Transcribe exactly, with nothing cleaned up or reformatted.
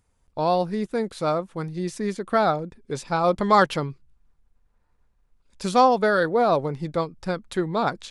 All he thinks of when he sees a crowd is how to march 'em. 'Tis all very well when he don't tempt too much,